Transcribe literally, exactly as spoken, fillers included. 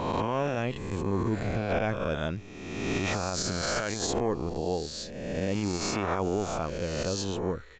Alright, we'll go back then. We have some exciting sword revolts, and you will see how Wolf out there does his work.